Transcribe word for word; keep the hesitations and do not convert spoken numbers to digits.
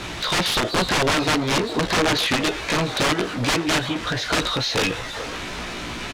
Tronçon Ottawa-Vanier, Ottawa-Sud, Canton, Glengarry, Prescott, Russell.